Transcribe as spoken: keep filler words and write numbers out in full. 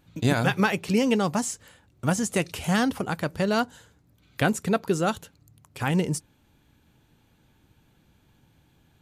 Ja. Mal, mal erklären genau, was, was ist der Kern von A Cappella? Ganz knapp gesagt, keine Instrumente.